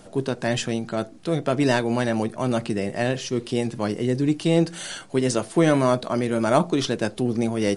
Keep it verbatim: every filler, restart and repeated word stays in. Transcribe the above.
kutatásainkat tulajdonképpen a világon majdnem, hogy annak idején elsőként vagy egyedüliként, hogy ez a folyamat, amiről már akkor is lehetett tudni, hogy egy